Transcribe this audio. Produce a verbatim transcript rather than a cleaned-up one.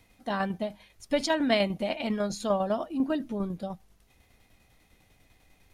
Specialmente, e non solo, in quel punto.